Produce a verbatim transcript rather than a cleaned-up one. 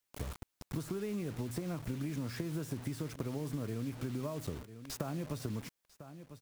V Sloveniji je po ocenah približno šestdeset tisoč prevozno revnih prebivalcev, stanje pa se močno